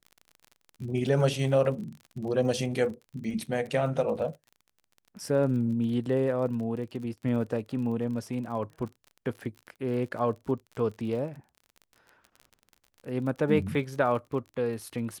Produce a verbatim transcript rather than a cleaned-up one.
नीले मशीन और भूरे मशीन के बीच में क्या अंतर होता है? सर मीले और मूरे के बीच में होता है कि मूरे मशीन आउटपुट फिक एक आउटपुट होती है। ये मतलब एक हम्म। Fixed output strings